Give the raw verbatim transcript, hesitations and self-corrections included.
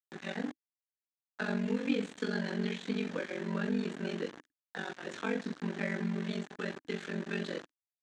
again. A movie is still an industry where money is needed. Uh, it's hard to compare movies with different budgets.